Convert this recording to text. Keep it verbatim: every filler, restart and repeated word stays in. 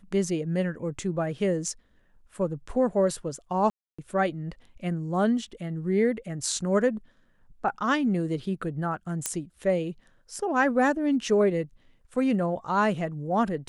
busy a minute or two by his, for the poor horse was awfully frightened, and lunged and reared and snorted, but I knew that he could not unseat Fay, so I rather enjoyed it, for you know I had wanted